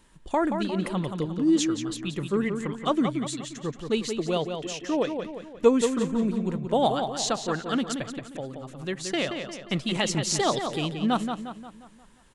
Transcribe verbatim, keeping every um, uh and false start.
Part of the income of the loser must be diverted from other uses to replace the wealth destroyed. Those from whom he would have bought suffer an unexpected falling off of their sales, and he has himself gained nothing.